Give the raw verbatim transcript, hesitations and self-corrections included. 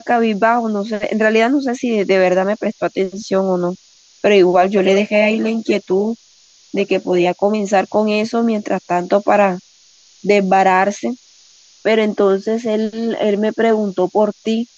cabizbajo, no sé, en realidad no sé si de verdad me prestó atención o no, pero igual yo le dejé ahí la inquietud de que podía comenzar con eso mientras tanto para desbararse, pero entonces él, él me preguntó por ti